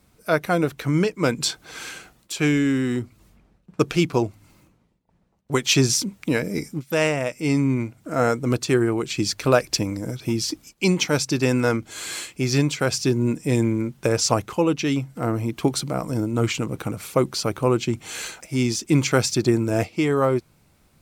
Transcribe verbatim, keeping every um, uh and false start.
a kind of commitment to the people, which is, you know, there in uh, the material which he's collecting. That he's interested in them. He's interested in, in their psychology. Um, he talks about the notion of a kind of folk psychology. He's interested in their heroes.